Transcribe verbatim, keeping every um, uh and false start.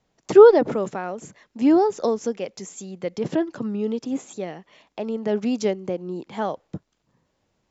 Through the profiles, viewers also get to see the different communities here and in the region that need help.